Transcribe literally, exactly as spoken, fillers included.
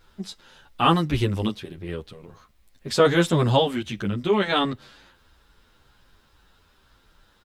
aan het begin van de Tweede Wereldoorlog. Ik zou gerust nog een half uurtje kunnen doorgaan.